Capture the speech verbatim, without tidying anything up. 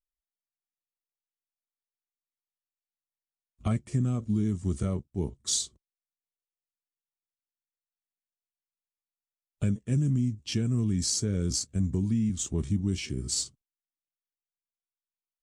I cannot live without books. An enemy generally says and believes what he wishes.